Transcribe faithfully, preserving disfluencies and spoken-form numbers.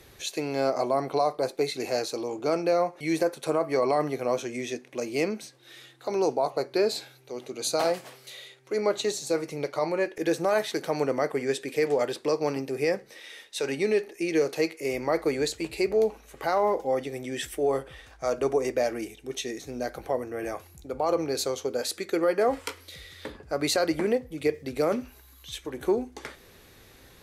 Interesting uh, alarm clock that basically has a little gun down. Use that to turn up your alarm. You can also use it to play games. Come a little box like this, throw it to the side. Pretty much this is everything that comes with it. It does not actually come with a micro U S B cable. I just plug one into here. So the unit either take a micro U S B cable for power, or you can use four uh, double A battery, which is in that compartment right now. At the bottom there's also that speaker right now. Uh, beside the unit you get the gun. It's pretty cool.